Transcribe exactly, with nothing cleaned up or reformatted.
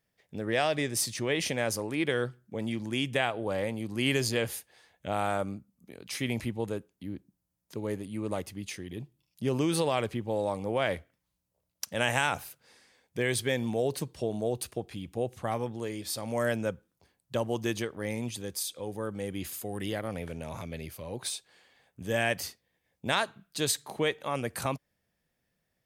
And the reality of the situation as a leader, when you lead that way and you lead as if um, you know, treating people that you the way that you would like to be treated, you'll lose a lot of people along the way. And I have. There's been multiple, multiple people, probably somewhere in the double-digit range that's over maybe forty, I don't even know how many folks, that not just quit on the company,